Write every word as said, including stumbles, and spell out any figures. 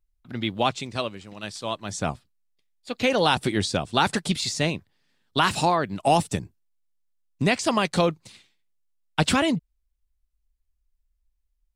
happened to be watching television when I saw it myself. It's okay to laugh at yourself. Laughter keeps you sane. Laugh hard and often. Next on my code, I try to